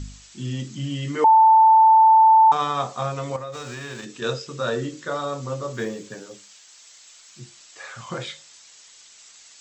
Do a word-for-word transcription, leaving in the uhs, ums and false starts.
E, e meu a, a namorada dele, que essa daí, cara, manda bem, entendeu? Então, eu acho